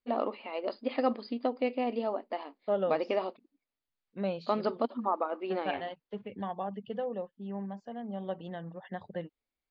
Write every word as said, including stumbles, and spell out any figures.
لا روحي عادي، اصل دي حاجة بسيطة وكده كده ليها وقتها، وبعد كده خلاص هطلع. ماشي. فنظبطها مع بعضينا اتفقنا يعني. نتفق مع بعض كده، ولو في يوم مثلا يلا بينا نروح ناخد